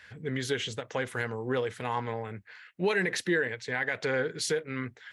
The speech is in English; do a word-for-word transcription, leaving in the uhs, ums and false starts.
The musicians that play for him are really phenomenal, and what an experience. You know, I got to sit and